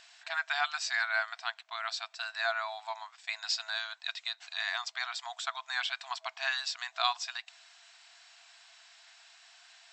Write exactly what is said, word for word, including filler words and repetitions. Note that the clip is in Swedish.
Kan inte heller se det med tanke på hur det har sett tidigare och var man befinner sig nu. Jag tycker att en spelare som också har gått ner sig, Thomas Partey, som inte alls är lika...